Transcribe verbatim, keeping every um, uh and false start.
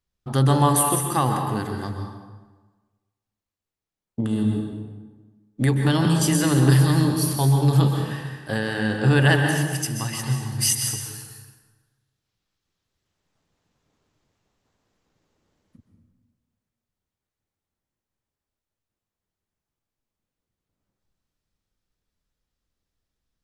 Adada mahsur kaldıklarında. Hmm, Yok, ben onu hiç izlemedim. Ben onun sonunu eee öğrendiğim için başlamamıştım.